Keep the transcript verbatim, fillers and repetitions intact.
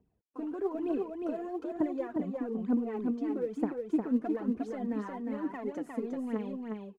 คุณก็รู้นี่เรื่องที่ภรรยาของคุณทำงานที่บริษัทที่คุณกำลังพิจารณาเรื่องการจัดซื้อยังไง